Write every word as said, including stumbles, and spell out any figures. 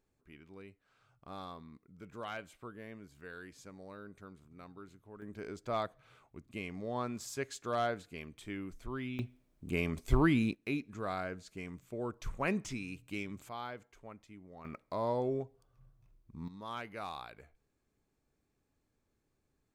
repeatedly. Um, the drives per game is very similar in terms of numbers, according to IzTalk, with game one, six drives, game two, three, game three, eight drives, game four, twenty, game five, twenty-one. Oh my God.